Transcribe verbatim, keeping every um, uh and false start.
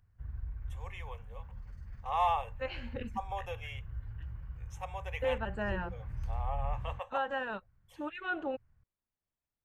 조리원요? 아, 네. 산모들이 산모들이 네, 가는 맞아요. 아. 맞아요. 조리원 동